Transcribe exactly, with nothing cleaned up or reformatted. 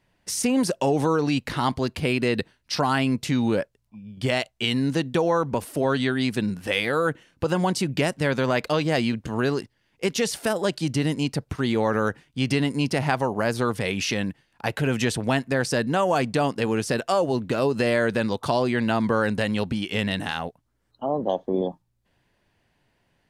seems overly complicated trying to get in the door before you're even there. But then once you get there, they're like, oh, yeah, you really... It just felt like you didn't need to pre-order. You didn't need to have a reservation. I could have just went there, said, no, I don't. They would have said, oh, we'll go there, then they'll call your number, and then you'll be in and out. I love that for you.